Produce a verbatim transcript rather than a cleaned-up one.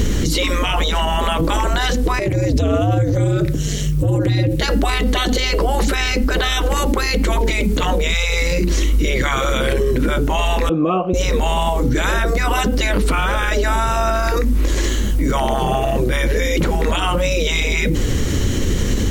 Si Marion n'a qu'un esprit d'usage, on était prêt à s'y groffer que d'avoir pris ton petit tambier. Et je ne veux pas me marier, moi j'aime mieux rester faille. J'en ai vu tout marier.